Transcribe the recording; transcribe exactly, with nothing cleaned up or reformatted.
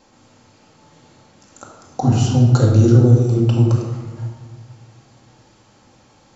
гульсум кабирова ютуб